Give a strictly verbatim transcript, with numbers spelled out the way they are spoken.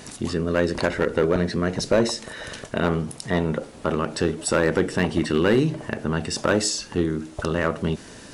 using the laser cutter at the Wellington Makerspace. Um, and I'd like to say a big thank you to Lee at the Makerspace, who allowed me